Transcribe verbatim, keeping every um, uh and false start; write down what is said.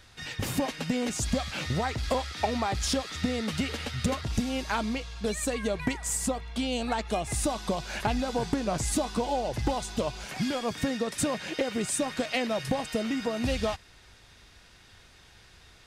Fuck, then step right up on my chucks, then get ducked in. I meant to say a bitch suck in like a sucker. I never been a sucker or a buster. Middle finger to every sucker and a buster. Leave a nigga